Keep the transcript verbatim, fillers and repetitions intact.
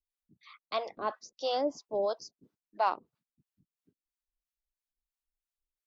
An upscale sports bar.